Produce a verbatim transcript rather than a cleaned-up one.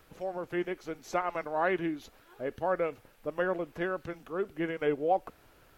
former Phoenix, and Simon Wright, who's a part of the Maryland Terrapin group, getting a walk